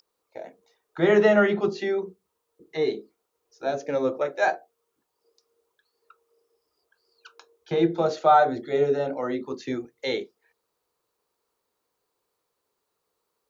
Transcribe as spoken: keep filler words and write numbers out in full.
Okay, greater than or equal to eight. So that's going to look like that. K plus five is greater than or equal to eight.